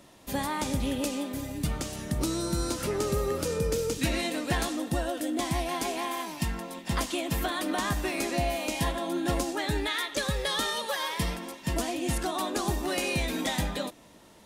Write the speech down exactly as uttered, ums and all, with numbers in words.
Fighting. Ooh, been around the world and I, I, I can't find my baby. I don't know when, I don't know why, why he's gone away and I don't